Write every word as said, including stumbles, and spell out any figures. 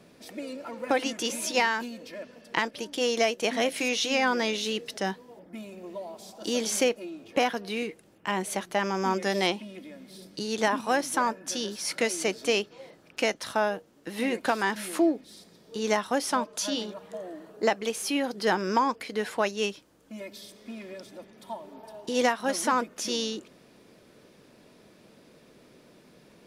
politicien impliqué. Il a été réfugié en Égypte. Il s'est perdu à un certain moment donné. Il a ressenti ce que c'était qu'être vu comme un fou. Il a ressenti la blessure d'un manque de foyer. Il a ressenti